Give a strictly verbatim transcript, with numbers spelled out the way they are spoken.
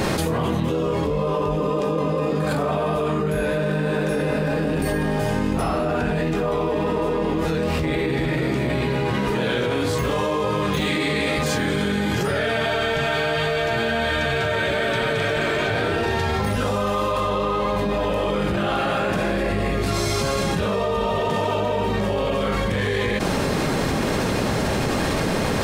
From the book I read, I know the King. There's no need to dread. No more night, no more pain.